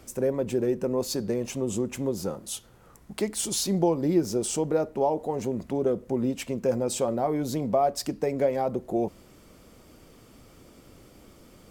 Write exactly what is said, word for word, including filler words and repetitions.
extrema-direita no Ocidente nos últimos anos. O que isso simboliza sobre a atual conjuntura política internacional e os embates que têm ganhado corpo?